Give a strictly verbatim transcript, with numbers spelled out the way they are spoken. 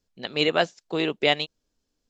न, मेरे पास कोई रुपया नहीं।